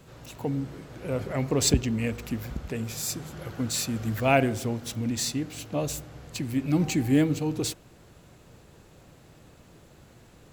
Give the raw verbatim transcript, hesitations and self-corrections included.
Como é um procedimento que tem acontecido em vários outros municípios, nós não tivemos outras